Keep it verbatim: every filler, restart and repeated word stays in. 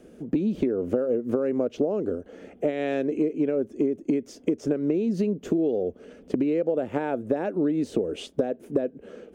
be here very, very much longer. And it, you know, it, it, it's it's an amazing tool to be able to have that resource, that that